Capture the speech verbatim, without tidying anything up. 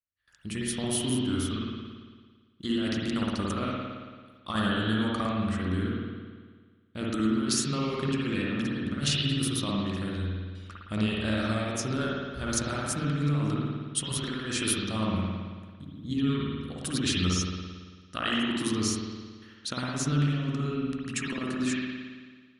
Çünkü sonsuz diyorsun. İlla ki bir noktada aynen önüne o kalmamış oluyor. Yani duygu açısından bakınca bile yani ben şey diyorsun sandım bir kere. Hani e, hayatını, mesela hayatını birini aldın, sonsuza kadar yaşıyorsun, tamam mı? yirmi otuz yaşındasın. Daha iyi otuzdasın. Mesela hayatına bir aldığın birçok arkadaş